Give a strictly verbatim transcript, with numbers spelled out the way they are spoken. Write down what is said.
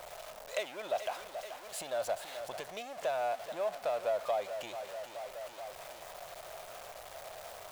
ei yllätä sinänsä, mutta et mihin tää johtaa tää kaikki?